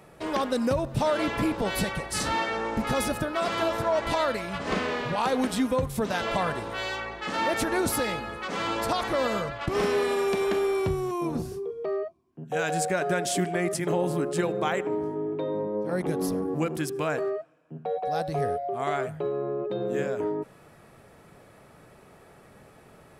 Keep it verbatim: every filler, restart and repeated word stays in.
On the no party people tickets, because if they're not going to throw a party, why would you vote for that party? Introducing Tucker Booth. Yeah, I just got done shooting eighteen holes with Joe Biden. Very good, sir. Whipped his butt. Glad to hear it. All right. Yeah.